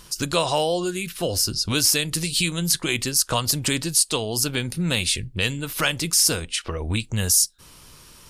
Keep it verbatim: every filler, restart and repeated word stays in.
The Gahal elite forces were sent to the humans' greatest concentrated stores of information in the frantic search for a weakness.